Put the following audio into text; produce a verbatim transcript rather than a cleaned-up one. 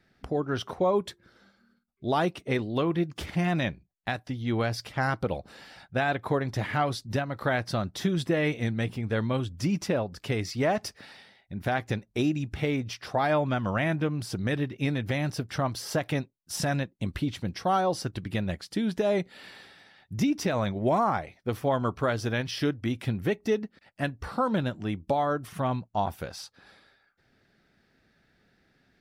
Reporters, quote, like a loaded cannon at the U S Capitol. That, according to House Democrats on Tuesday, in making their most detailed case yet. In fact, an eighty-page trial memorandum submitted in advance of Trump's second Senate impeachment trial set to begin next Tuesday, detailing why the former president should be convicted and permanently barred from office.